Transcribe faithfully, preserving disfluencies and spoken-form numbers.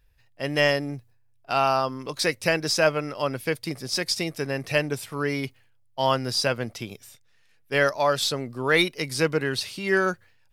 And then um, looks like ten to seven on the fifteenth and sixteenth, and then ten to three on the seventeenth. There are some great exhibitors here.